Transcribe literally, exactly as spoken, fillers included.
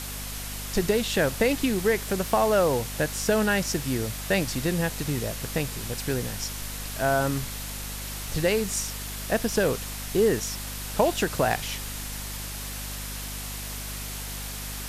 today's show. Thank you, Rick, for the follow. That's so nice of you. Thanks. You didn't have to do that, but thank you. That's really nice. Um, today's episode is Culture Clash.